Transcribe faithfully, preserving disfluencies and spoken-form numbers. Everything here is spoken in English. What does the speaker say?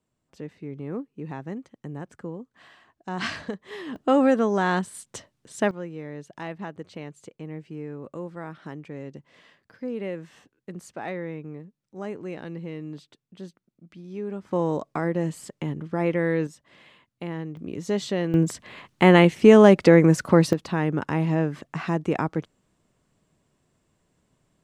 if you're new, you haven't, and that's cool. Uh, over the last several years, I've had the chance to interview over a hundred creative, inspiring, lightly unhinged, just beautiful artists and writers and musicians. And I feel like during this course of time, I have had the opportunity